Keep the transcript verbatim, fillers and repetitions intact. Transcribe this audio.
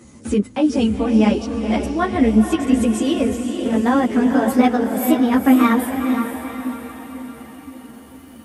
Since eighteen forty-eight, that's one hundred sixty-six years. The lower concourse level of the Sydney Opera House